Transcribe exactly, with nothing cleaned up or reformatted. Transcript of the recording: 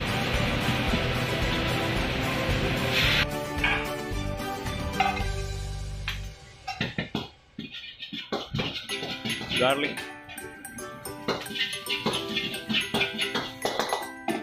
Garlic,